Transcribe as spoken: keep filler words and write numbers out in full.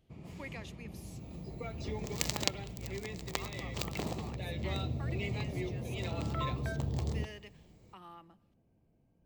Oh my gosh, we have so many. And part of it is just uh, COVID. Um,